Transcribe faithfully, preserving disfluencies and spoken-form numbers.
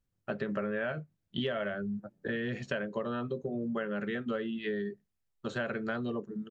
a temprana edad y ahora eh, estarán coronando con un buen arriendo ahí, eh, no sé, arrendándolo, poniendo